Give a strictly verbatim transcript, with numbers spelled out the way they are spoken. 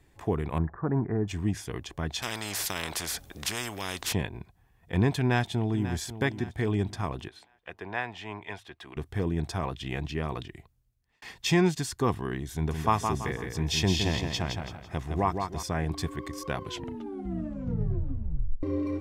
reported on cutting-edge research by Chinese scientist J Y Chen, an internationally respected paleontologist at the Nanjing Institute of Paleontology and Geology. Chen's discoveries in the fossil beds in Xinjiang, China, have rocked the scientific establishment.